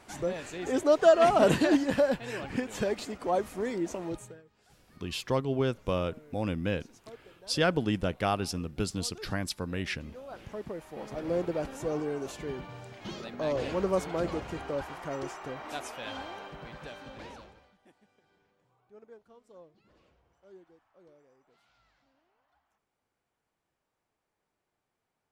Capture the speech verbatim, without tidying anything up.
It's not, it's, it's not that hard. Yeah, it's actually quite free, some would say. Struggle with, but won't admit. See, I believe that God is in the business of transformation. You know what Proprio Force, I learned about this earlier in the stream. Oh, one of us might get kicked off if Kairos talks. That's fair. We definitely do. You want to be on comms or? Oh, you're good. Okay, okay, you're good.